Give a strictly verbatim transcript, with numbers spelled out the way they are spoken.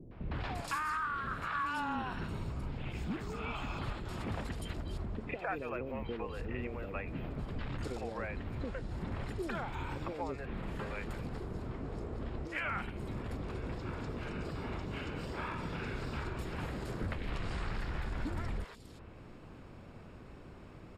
He shot you like one bullet and he went like full red. I'm on this way. Yeah.